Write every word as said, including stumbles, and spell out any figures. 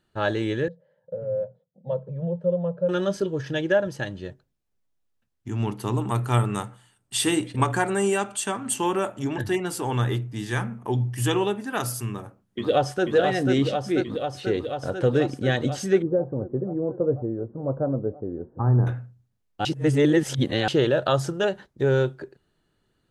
hâle gelir. Eee, mak yumurtalı makarna nasıl? Hoşuna gider mi sence? Yumurtalı makarna. Şey, Şimdi makarnayı yapacağım. Sonra yumurtayı nasıl ona ekleyeceğim? O güzel olabilir aslında. güzel, aslında de, Güzel, aynen aslında değişik bir aslında şey. aslında Ya aslında tadı aslında yani ikisi de güzel sonuçta değil mi? Yumurta da seviyorsun, makarna da seviyorsun. Aynen. Çeşitli lezzetli şeyler. Aslında e,